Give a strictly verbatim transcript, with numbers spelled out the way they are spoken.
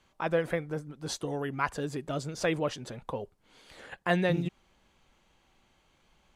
I don't think the, the story matters. It doesn't. Save Washington. Cool. And then... Mm.